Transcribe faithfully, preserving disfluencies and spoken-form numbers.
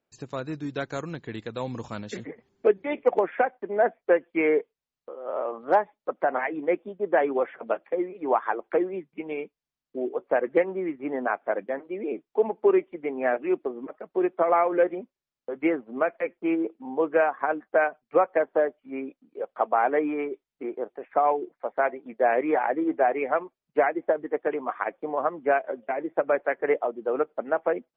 استفادې دوی دا کارونه کړي که دا هم روښانه شي؟ په دې کې خو شک نشته چې غصب تنهایي نه کېږي، دا یوه شبکه وي، یوه حلقه وي، ځینې څرګندې وي، ځینې ناڅرګندې وي. کوم پورې چې د نیازیو په ځمکه پورې تړاو لري، په دې ځمکه کې موږ هلته دوه کسه چې قباله یې د ارتشا او فساد اداري عالي ادارې هم جعلي ثابته کړې، محاکمو هم جعلي ثابته کړې او د دولت په نفع